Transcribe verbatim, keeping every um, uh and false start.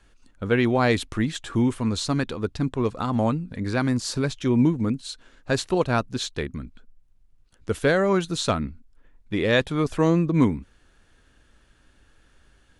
A very wise priest who, from the summit of the temple of Ammon, examines celestial movements, has thought out this statement. The pharaoh is the sun, the heir to the throne the moon.